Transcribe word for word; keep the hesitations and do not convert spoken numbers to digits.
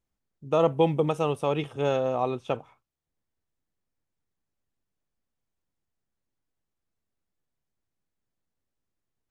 ضرب بومب مثلا وصواريخ آه، على الشبح.